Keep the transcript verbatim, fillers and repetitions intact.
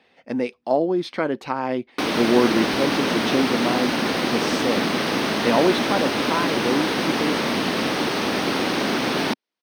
And they always try to tie the word repentance or change of mind to sin. They always try to tie those two things